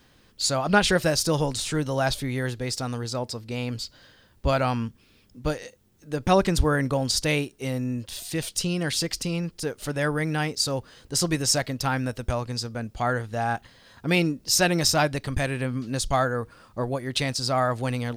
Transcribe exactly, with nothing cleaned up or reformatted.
So I'm not sure if that still holds true the last few years based on the results of games. But um, but the Pelicans were in Golden State in fifteen or sixteen to, for their ring night. So this will be the second time that the Pelicans have been part of that. I mean, setting aside the competitiveness part or, or what your chances are of winning a,